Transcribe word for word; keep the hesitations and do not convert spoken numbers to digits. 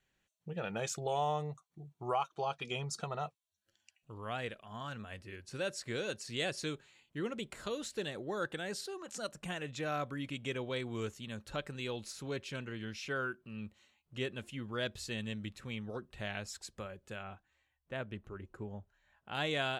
We got a nice long rock block of games coming up. Right on, my dude. So that's good. So yeah, so you're going to be coasting at work, and I assume it's not the kind of job where you could get away with, you know, tucking the old Switch under your shirt and getting a few reps in in between work tasks, but uh, that'd be pretty cool. I uh,